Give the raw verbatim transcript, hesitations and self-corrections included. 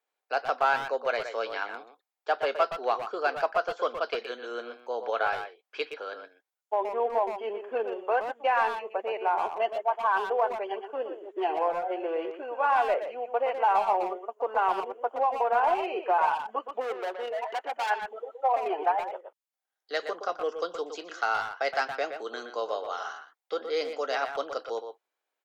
รัฐบาลก็บ่ได้ช่วยหยังจะไปประท้วงคือกันกับประชาชนประเทศอื่นๆก็บ่ได้ผิดเพิ่นของอยู่ของกินขึ้นเบิดทุกอย่างอยู่ประเทศลาวแม้แต่ว่าทางด่วนก็ยังขึ้นหยังบ่ได้เลยคือว่าแหละอยู่ประเทศลาวเฮาคนลาวมันประท้วงบ่ได้ก็บึกบึนแบบนี้รัฐบาลบ่ช่วยหยังได้และคนขับรถขนส่งสินค้าไปต่างแปลงผู้นึงก็ว่าว่าตนเองก็ได้รับผลกระทบ